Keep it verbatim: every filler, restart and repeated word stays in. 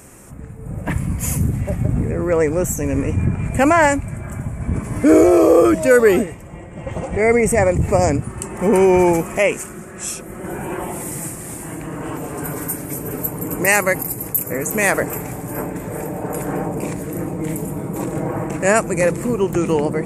They're really listening to me. Come on. Ooh, Derby. Derby's having fun. Ooh, hey. Shh. Maverick. There's Maverick. Yep, we got a poodle doodle over